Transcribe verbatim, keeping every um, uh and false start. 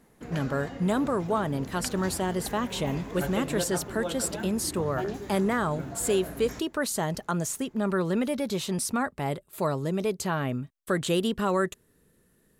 Number number one in customer satisfaction with mattresses purchased in-store. And now, save fifty percent on the Sleep Number limited edition smart bed for a limited time. For J D Power